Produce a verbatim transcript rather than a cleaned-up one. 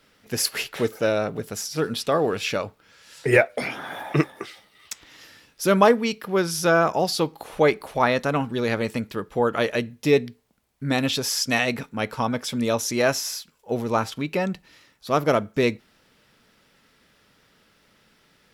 this week with uh, with a certain Star Wars show. Yeah. So my week was uh, also quite quiet. I don't really have anything to report. I, I did manage to snag my comics from the L C S over last weekend. So I've got a big